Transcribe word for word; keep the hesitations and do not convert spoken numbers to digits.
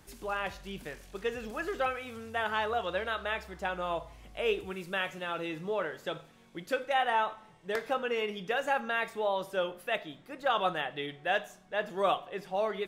splash defense, because his wizards aren't even that high level. They're not maxed for Town Hall eight when he's maxing out his mortars. So we took that out. They're coming in. He does have max walls, so Fecky, good job on that, dude. That's that's rough. It's hard getting